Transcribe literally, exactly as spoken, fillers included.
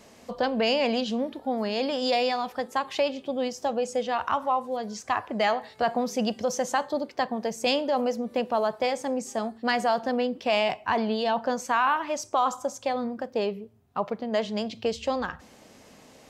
também ali junto com ele, e aí ela fica de saco cheio de tudo isso. Talvez seja a válvula de escape dela para conseguir processar tudo que tá acontecendo, e ao mesmo tempo ela ter essa missão, mas ela também quer ali alcançar respostas que ela nunca teve a oportunidade nem de questionar.